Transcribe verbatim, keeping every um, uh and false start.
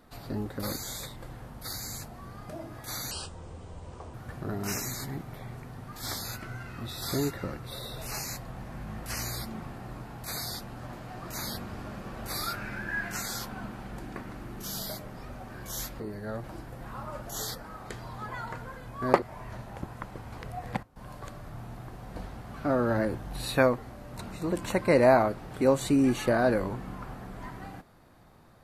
Thin coats. Right. These thin coats. There you go. Right. Alright, so let's check it out. You'll see shadow.